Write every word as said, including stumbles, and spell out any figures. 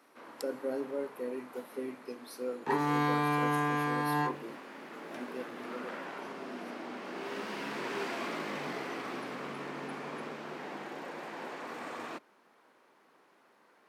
The drivers carried the freight themselves over such special footing, and their level of exposure